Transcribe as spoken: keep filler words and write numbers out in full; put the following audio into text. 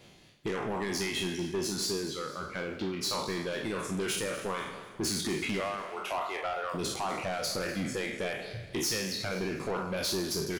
you know, organizations and businesses are, are kind of doing something that, you know, from their standpoint, this is good P R. We're talking about it on this podcast, but I do think that it sends kind of an important message that there's